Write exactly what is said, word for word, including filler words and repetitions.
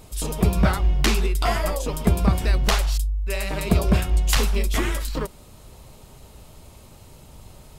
Talking about beat it. I'm talking about that white shit that had your tweaking.